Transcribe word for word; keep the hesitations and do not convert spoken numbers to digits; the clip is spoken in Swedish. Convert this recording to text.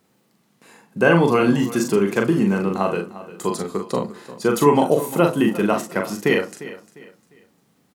Däremot har den lite större kabin än den hade tjugohundrasjutton. Så jag tror de har offrat lite lastkapacitet